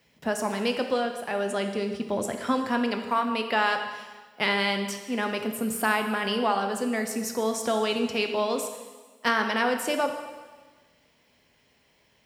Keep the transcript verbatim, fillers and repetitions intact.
post all my makeup looks. I was like doing people's like homecoming and prom makeup and, you know, making some side money while I was in nursing school, still waiting tables. Um, and I would save up